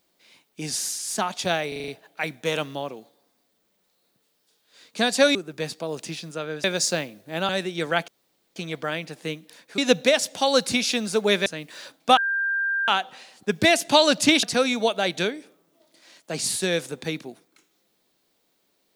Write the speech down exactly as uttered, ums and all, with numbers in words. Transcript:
is such a, a better model. Can I tell you the best politicians I've ever, ever seen? And I know that you're racking your brain to think, who are the best politicians that we've ever seen? But, but the best politicians, tell you what they do. They serve the people.